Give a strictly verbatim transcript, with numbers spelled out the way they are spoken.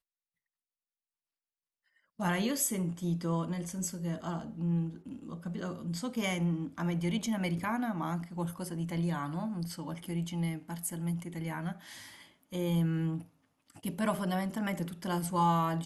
Guarda, io ho sentito, nel senso che ah, mh, ho capito, so che è mh, a me- di origine americana, ma anche qualcosa di italiano, non so, qualche origine parzialmente italiana, ehm, che però fondamentalmente tutta la sua,